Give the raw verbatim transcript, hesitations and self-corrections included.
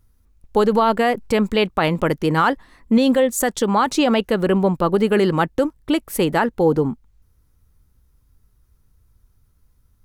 பொதுவாக, டெம்ப்ளேட் பயன்படுத்தினால், நீங்கள் சற்று மாற்றியமைக்க விரும்பும் பகுதிகளில் மட்டும் கிளிக் செய்தால் போதும்.